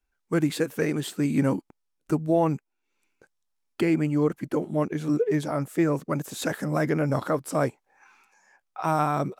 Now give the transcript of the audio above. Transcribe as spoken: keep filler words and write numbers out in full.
where he said famously, you know, the one game in Europe you don't want is, is Anfield when it's a second leg and a knockout tie. Um,